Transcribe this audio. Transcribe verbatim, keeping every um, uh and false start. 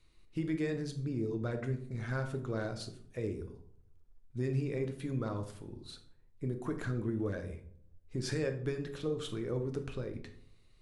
He began his meal by drinking half a glass of ale. Then he ate a few mouthfuls, in a quick, hungry way, his head bent closely over the plate.